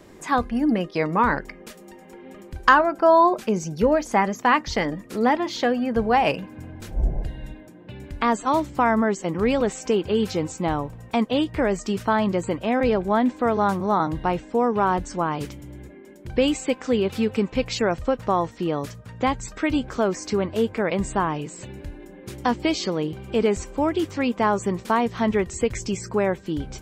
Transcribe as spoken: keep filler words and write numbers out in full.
to help you make your mark. Our goal is your satisfaction. Let us show you the way. As all farmers and real estate agents know, an acre is defined as an area one furlong long by four rods wide. Basically, if you can picture a football field, that's pretty close to an acre in size. Officially, it is forty-three thousand five hundred sixty square feet.